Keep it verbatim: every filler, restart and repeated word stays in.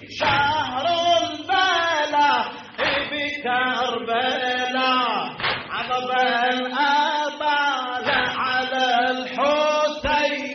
شهر البلاء بكربلاء عقب الأبى على الحسين